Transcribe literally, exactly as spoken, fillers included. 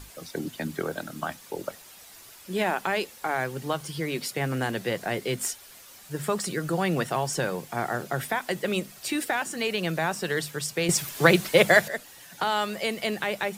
so we can do it in a mindful way. Yeah, I, I would love to hear you expand on that a bit. I, it's the folks that you're going with also are, are fa- I mean, two fascinating ambassadors for space right there. Um, and and I, I